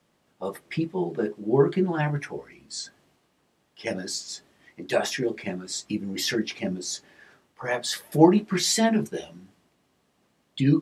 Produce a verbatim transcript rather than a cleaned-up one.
of people that work in laboratories, chemists, industrial chemists, even research chemists, perhaps forty percent of them do